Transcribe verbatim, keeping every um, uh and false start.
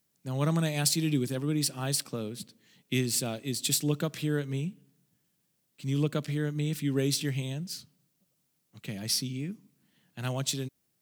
Now, what I'm going to ask you to do with everybody's eyes closed is, uh, is just look up here at me. Can you look up here at me if you raised your hands? Okay, I see you. And I want you to